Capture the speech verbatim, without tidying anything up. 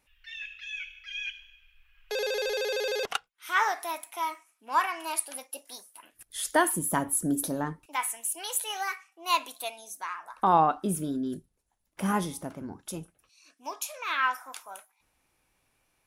Halo, tetka, moram nešto da te pitam. Šta si sad smislila? Da sam smislila, ne bi te ni zvala. O, izvini. Kaži šta te muči. Muči me alkohol.